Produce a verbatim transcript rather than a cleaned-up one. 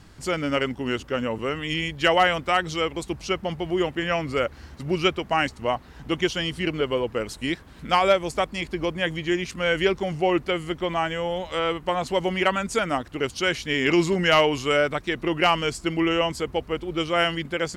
ceny na rynku mieszkaniowym i działają tak, że po prostu przepompowują pieniądze z budżetu państwa do kieszeni firm deweloperskich. No ale w ostatnich tygodniach widzieliśmy wielką woltę w wykonaniu pana Sławomira Mencena, który wcześniej rozumiał, że takie programy stymulujące popyt uderzają w interesy